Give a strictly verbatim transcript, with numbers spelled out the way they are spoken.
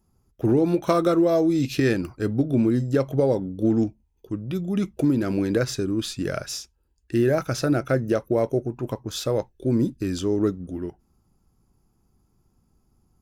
Ku lw'omukaaga lwa wiiki eno ebbugumu lijja kuba waggulu ku diguli kkumi na mwenda Celsius era akasana kajja kwaka okutuuka ku ssaawa kkumi ez'olweggulo.